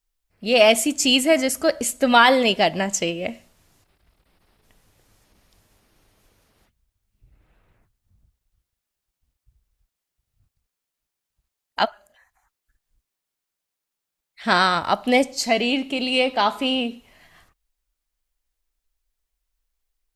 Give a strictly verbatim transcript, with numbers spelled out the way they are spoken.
ये ऐसी चीज है जिसको इस्तेमाल नहीं करना चाहिए। अब हाँ, अपने शरीर के लिए काफी।